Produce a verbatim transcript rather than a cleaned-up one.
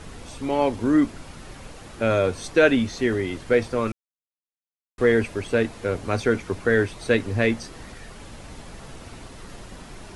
small group uh, study series based on prayers for Satan, uh, my search for prayers Satan hates.